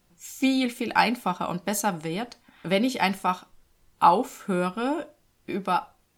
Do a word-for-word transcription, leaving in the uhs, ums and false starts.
viel, viel einfacher und besser wird, wenn ich einfach aufhöre, über